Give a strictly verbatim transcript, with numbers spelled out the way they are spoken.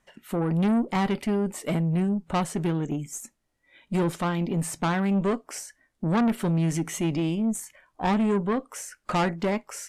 for new attitudes and new possibilities. You'll find inspiring books, wonderful music C Ds, audiobooks, card decks,